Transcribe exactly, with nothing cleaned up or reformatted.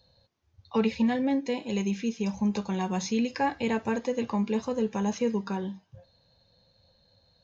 Originalmente, el edificio junto con la basílica era parte del complejo del Palacio Ducal.